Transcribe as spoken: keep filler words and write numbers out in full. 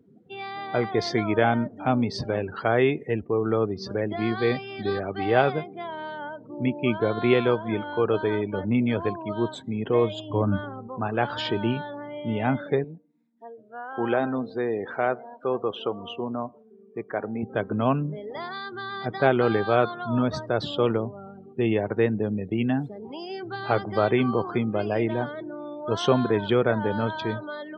al que seguirán Am Israel Jai, el pueblo de Israel vive, de Aviad, Miki Gabrielov y el coro de los niños del Kibbutz Miroz con Malach Sheli, mi ángel, Kulanu Ze Echad, todos somos uno, de Karmit Agnon, Atalo Levad, no estás solo, de Yardén de Medina, Akbarim Bochim Balaila, los hombres lloran de noche,